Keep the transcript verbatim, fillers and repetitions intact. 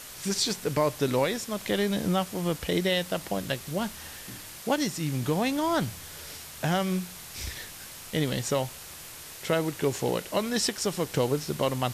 Is this just about the lawyers not getting enough of a payday at that point? Like, what? What is even going on? Um, anyway, so trial would go forward. On the sixth of October, it's about a month